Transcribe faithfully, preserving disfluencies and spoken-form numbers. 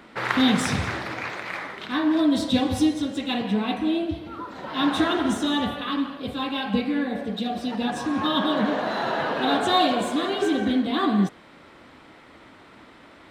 Thanks. I've worn this jumpsuit since I got it dry cleaned. I'm trying to decide if I if I got bigger or if the jumpsuit got smaller. But I'll tell you, it's not easy to bend down in this.